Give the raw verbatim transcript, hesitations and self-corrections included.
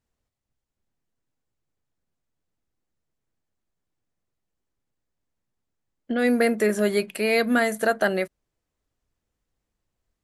No inventes, oye, qué maestra tan nef-